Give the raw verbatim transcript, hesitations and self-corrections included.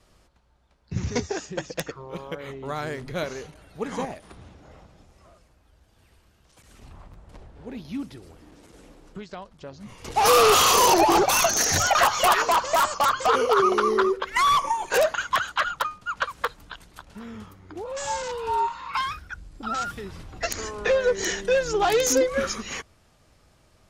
This is crazy. Ryan got it. What is that? What are you doing? Please don't, Justin. That is crazy. There's lightsabers.